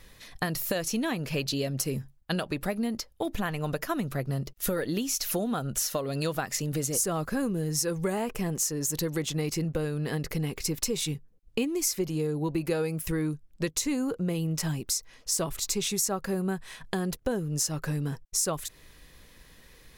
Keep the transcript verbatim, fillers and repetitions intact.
and thirty-nine kilograms M two, and not be pregnant or planning on becoming pregnant for at least four months following your vaccine visit. Sarcomas are rare cancers that originate in bone and connective tissue. In this video, we'll be going through the two main types, soft tissue sarcoma and bone sarcoma. Soft